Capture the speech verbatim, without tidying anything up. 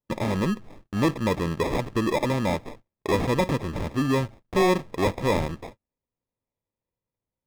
عام مدمج بحفظ الإعلانات وشبكة خفية تور وكرام.